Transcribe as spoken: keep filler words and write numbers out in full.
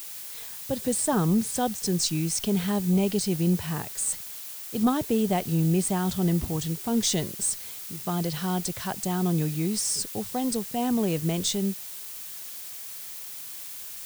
But for some, substance use can have negative impacts. It might be that you miss out on important functions, you find it hard to cut down on your use, or friends or family have mentioned